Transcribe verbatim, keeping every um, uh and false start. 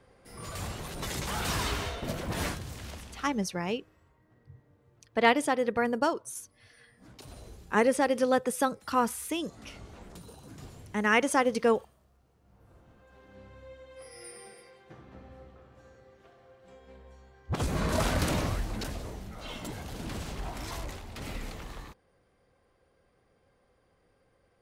Time is right. But I decided to burn the boats. I decided to let the sunk cost sink. And I decided to go...